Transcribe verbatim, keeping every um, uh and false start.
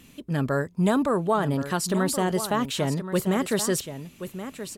Number number one number, in customer satisfaction one in customer with mattresses with mattresses.